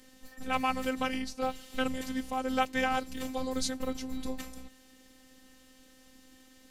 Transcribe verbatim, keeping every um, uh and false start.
La mano del barista permette di fare il latte art, che è un valore sempre aggiunto.